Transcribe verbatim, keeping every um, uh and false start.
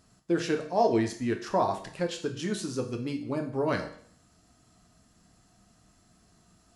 There should always be a trough to catch the juices of the meat when broiled.